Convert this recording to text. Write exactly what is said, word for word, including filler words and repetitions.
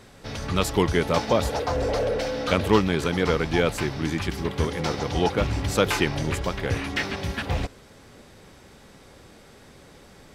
Насколько это опасно? Контрольные замеры радиации вблизи четвертого энергоблока совсем не успокаивают.